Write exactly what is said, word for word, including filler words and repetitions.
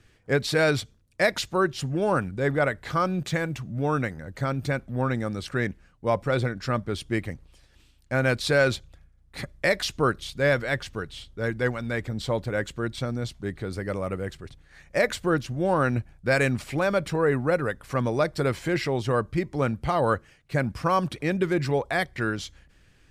It says, experts warn. They've got a content warning, a content warning on the screen while President Trump is speaking. And it says, experts, they have experts. They, they when they consulted experts on this because they got a lot of experts. Experts warn that inflammatory rhetoric from elected officials or people in power can prompt individual actors